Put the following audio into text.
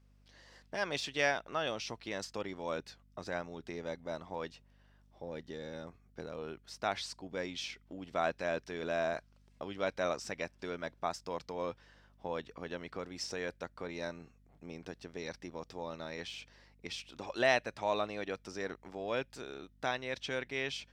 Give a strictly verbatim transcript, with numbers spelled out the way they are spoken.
Nem, és ugye nagyon sok ilyen sztori volt az elmúlt években, hogy, hogy uh, például Stash Skube is úgy vált el tőle, úgy vált el a Szegedtől, meg Pastortól, hogy, hogy amikor visszajött, akkor ilyen, mint hogyha vért ivott volna, és, és lehetett hallani, hogy ott azért volt tányércsörgés,